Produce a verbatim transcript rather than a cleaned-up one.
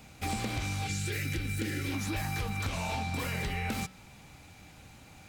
Stay confused, lack of comprehension.